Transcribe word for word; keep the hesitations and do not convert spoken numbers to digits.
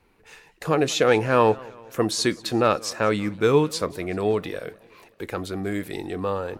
Kind of showing how, from soup to nuts, how you build something in audio becomes a movie in your mind.